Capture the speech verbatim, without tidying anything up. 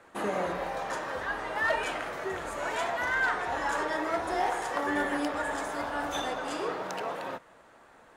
Buenas noches, una